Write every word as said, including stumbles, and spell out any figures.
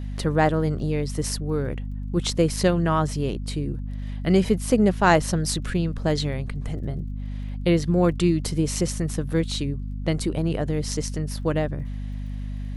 to rattle in ears this word, which they so nauseate to, and if it signifies some supreme pleasure and contentment, it is more due to the assistance of virtue than to any other assistance whatever.